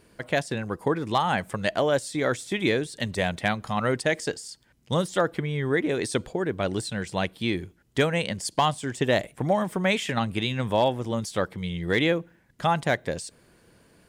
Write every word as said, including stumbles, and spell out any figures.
Broadcasted and recorded live from the L S C R studios in downtown Conroe, Texas. Lone Star Community Radio is supported by listeners like you. Donate and sponsor today. For more information on getting involved with Lone Star Community Radio, contact us